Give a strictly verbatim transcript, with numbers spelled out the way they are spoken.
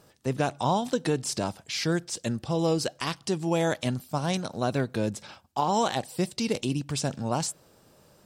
They've got all the good stuff, shirts and polos, activewear, and fine leather goods, all at fifty to eighty percent less